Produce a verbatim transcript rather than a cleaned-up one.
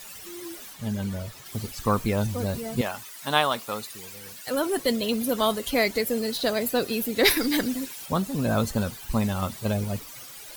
And then the, was it Scorpia? Scorpia. That, yeah, and I like those two. They're... I love that the names of all the characters in this show are so easy to remember. One thing that I was going to point out that I like